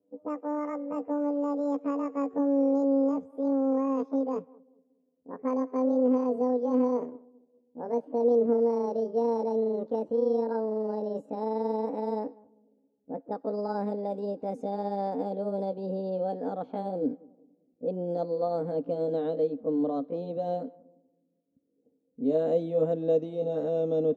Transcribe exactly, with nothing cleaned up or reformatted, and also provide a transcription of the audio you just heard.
اتقوا ربكم الذي خلقكم من نفس واحدة وخلق منها زوجها وبث منهما رجالا كثيرا ونساء واتقوا الله الذي تساءلون به والأرحام إن الله كان عليكم رقيبا يا أيها الذين آمنوا